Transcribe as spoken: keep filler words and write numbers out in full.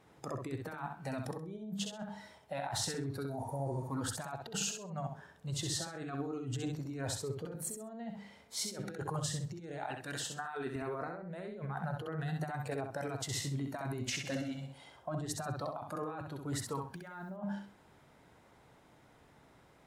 proprietà della provincia eh, a seguito di un accordo con lo Stato. Sono necessari lavori urgenti di ristrutturazione sia per consentire al personale di lavorare al meglio, ma naturalmente anche la, per l'accessibilità dei cittadini. Oggi è stato approvato questo piano